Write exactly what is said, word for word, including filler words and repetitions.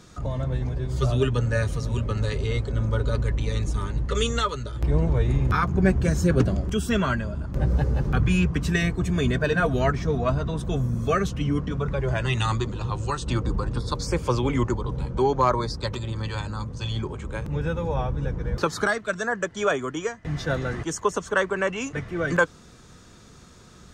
कौन है भाई? मुझे फजूल बंदा है, फजूल बंदा है, एक नंबर का घटिया इंसान, कमीना बंदा। क्यों भाई? आपको मैं कैसे बताऊं? चुस्से मारने वाला। अभी पिछले कुछ महीने पहले ना अवार्ड शो हुआ था, तो उसको वर्स्ट यूट्यूबर का जो है ना इनाम भी मिला। वर्स्ट यूट्यूबर, जो सबसे फजूल यूट्यूबर होता है, दो बार वो इस कैटेगरी में जो है ना जलील हो चुका है। मुझे तो वो आप ही लग रहे हैं। सब्सक्राइब कर देना डक्की भाई को, ठीक है? इंशाल्लाह। किसको सब्सक्राइब करना है जी? डक्की भाई।